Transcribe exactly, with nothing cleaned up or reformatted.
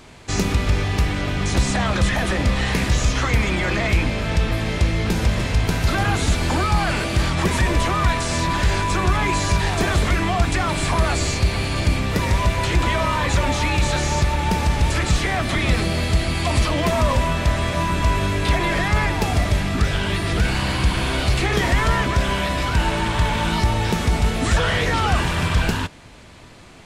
It's the sound of heaven screaming your name. Let us run with endurance the race that has been marked out for us. Keep your eyes on Jesus, the champion of the world. Can you hear it? Can you hear it? Freedom!